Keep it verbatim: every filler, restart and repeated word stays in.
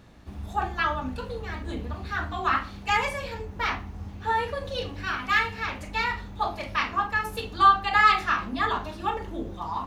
คนเราอ่ะมันก็มีงานอื่นไม่ต้องทำปะวะการให้ฉันแบบเฮ้ยคุณขิมค่ะได้ค่ะจะแก้หกเจ็ดแปดรอบเก้าสิบรอบก็ได้ค่ะอย่างเงี้ยหรอแกคิดว่ามันถูกหรอ